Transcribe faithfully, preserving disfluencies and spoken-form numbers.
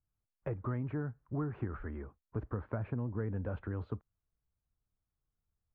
At Grainger, we're here for you with professional-grade industrial support.